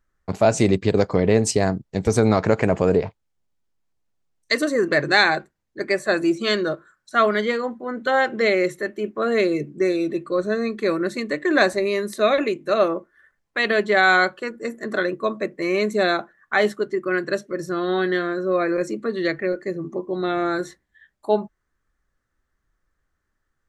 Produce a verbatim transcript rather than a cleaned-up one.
fácil y pierdo coherencia. Entonces no, creo que no podría. Eso sí es verdad, lo que estás diciendo. O sea, uno llega a un punto de este tipo de, de, de cosas en que uno siente que lo hace bien solo y todo, pero ya que es- entrar en competencia, a discutir con otras personas o algo así, pues yo ya creo que es un poco más